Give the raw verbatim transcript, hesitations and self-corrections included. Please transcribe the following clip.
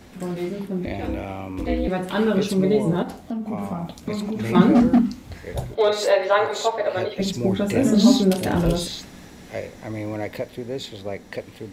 And, um, der jeweils andere schon gelesen hat und gut fand. Uh, und gut fand. Und äh, wir sagen im Vorfeld aber nicht, wie gut das ist und hoffen, dass der andere das. I, I mean, when I cut through this, it was like cutting through